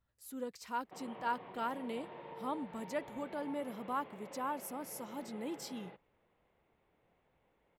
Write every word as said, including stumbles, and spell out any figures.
सुरक्षाक चिन्ताक कारणेँ हम बजट होटलमे रहबाक विचारसँ सहज नहि छी।